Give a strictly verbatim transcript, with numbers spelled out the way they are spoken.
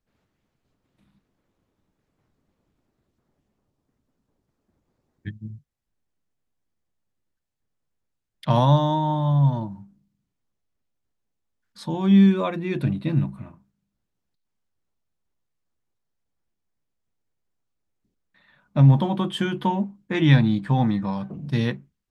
ああ、そういうあれで言うと似てんのかな。もともと中東エリアに興味があって、